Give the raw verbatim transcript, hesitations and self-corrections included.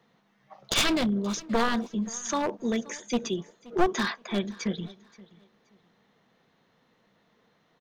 Cannon was born in Salt Lake City, Utah Territory.